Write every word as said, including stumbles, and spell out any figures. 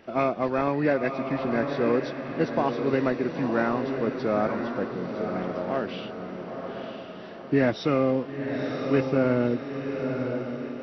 Uh, a round. We have execution next, so it's it's possible they might get a few rounds, but uh, I don't expect them to land at all. Harsh. Yeah. So with uh,